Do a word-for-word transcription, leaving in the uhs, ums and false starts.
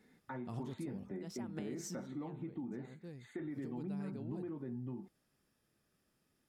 Al cociente entre estas longitudes se le denomina número de Knuth.